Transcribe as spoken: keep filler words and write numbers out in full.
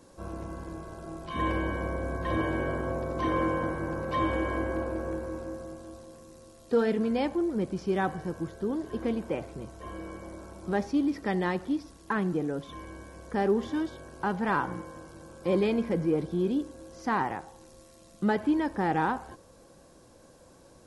Το ερμηνεύουν με τη σειρά που θα ακουστούν οι καλλιτέχνες. Βασίλης Κανάκης, Άγγελος. Καρούσος, Αβραάμ. Ελένη Χατζιαργύρη, Σάρα. Ματίνα Καρά,